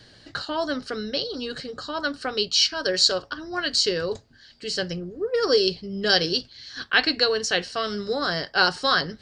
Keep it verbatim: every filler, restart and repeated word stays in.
Call them from Maine, you can call them from each other. So if I wanted to do something really nutty, I could go inside Fun One, uh, Fun,